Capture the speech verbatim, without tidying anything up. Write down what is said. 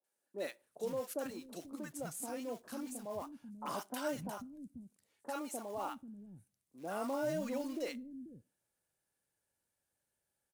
ね、このふたりに特別な才能を神様は与えた。神様は名前を呼んで